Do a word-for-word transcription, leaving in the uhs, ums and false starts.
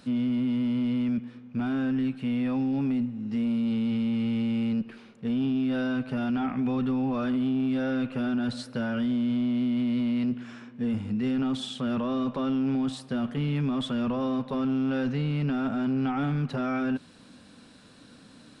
مالك يوم الدين إياك نعبد وإياك نستعين اهدنا الصراط المستقيم صراط الذين أنعمت عليهم